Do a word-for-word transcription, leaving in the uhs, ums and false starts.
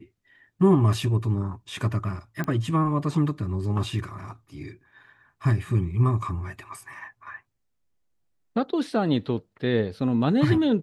の、まあ仕事の仕方が、やっぱ一番私にとっては望ましいかなっていう、はい、ふうに今は考えてますね。サトシさんにとって、そのマネジはい。メン